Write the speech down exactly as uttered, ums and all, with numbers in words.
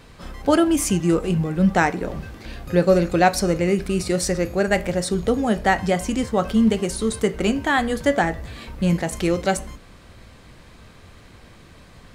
por homicidio involuntario. Luego del colapso del edificio, se recuerda que resultó muerta Yaciris Joaquín de Jesús, de treinta años de edad, mientras que otras